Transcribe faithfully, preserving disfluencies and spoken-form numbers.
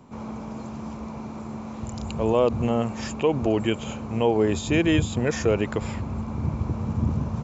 ладно что будет новые серии смешариков